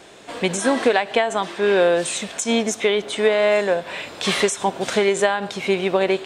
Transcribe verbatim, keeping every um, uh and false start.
Mais disons que la case un peu euh, subtile, spirituelle, qui fait se rencontrer les âmes, qui fait vibrer les